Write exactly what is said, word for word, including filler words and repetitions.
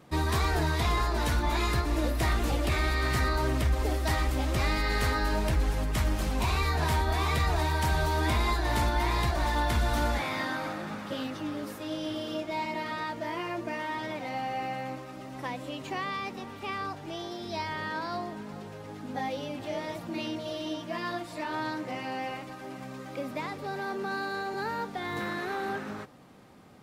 You tried to count me out, but you just made me grow stronger, 'cause that's what I'm all